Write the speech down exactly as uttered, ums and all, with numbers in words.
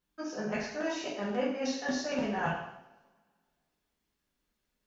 Dit is in ekskurzje en dit is in seminar.